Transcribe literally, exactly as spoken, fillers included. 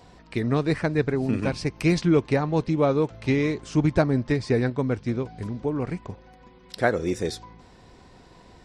que no dejan de preguntarse uh-huh. qué es lo que ha motivado que súbitamente se hayan convertido en un pueblo rico. Claro, dices,